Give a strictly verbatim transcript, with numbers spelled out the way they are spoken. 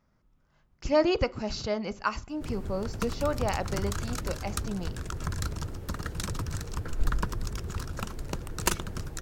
Clearly the question is asking pupils to show their ability to estimate.